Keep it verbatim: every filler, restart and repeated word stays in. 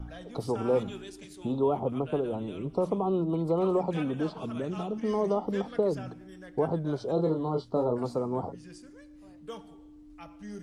كشغلانه. يجي واحد مثلا، يعني انت طبعا من زمان الواحد اللي بيشحت ده انت عارف ان هو ده واحد محتاج، واحد مش قادر ان هو يشتغل مثلا، واحد